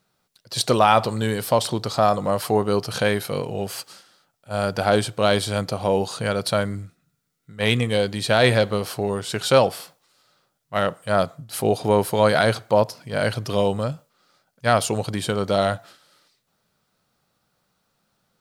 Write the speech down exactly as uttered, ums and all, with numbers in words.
het is te laat om nu in vastgoed te gaan, om maar een voorbeeld te geven. Of uh, de huizenprijzen zijn te hoog. Ja, dat zijn meningen die zij hebben voor zichzelf. Maar ja, volg gewoon vooral je eigen pad, je eigen dromen. Ja, sommigen die zullen daar